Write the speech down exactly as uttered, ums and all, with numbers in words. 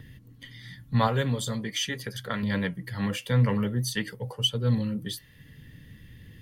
მალე მოზამბიკში თეთრკანიანები გამოჩნდნენ, რომლებიც იქ ოქროსა და მონების